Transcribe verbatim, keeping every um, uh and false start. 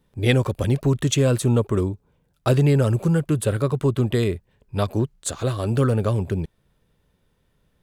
నేనొక పని పూర్తి చేయాల్సి ఉన్నప్పుడు, అది నేను అనుకున్నట్టు జరగకపోతుంటే నాకు చాలా ఆందోళనగా ఉంటుంది.